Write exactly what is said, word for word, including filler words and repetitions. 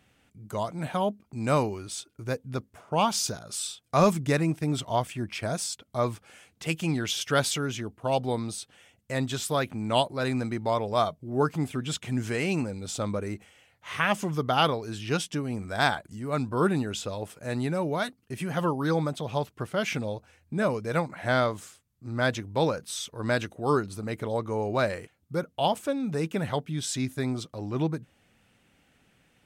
gotten help knows that the process of getting things off your chest, of taking your stressors, your problems, and just like not letting them be bottled up, working through just conveying them to somebody, half of the battle is just doing that. You unburden yourself. And you know what? If you have a real mental health professional, no, they don't have magic bullets or magic words that make it all go away. But often they can help you see things a little bit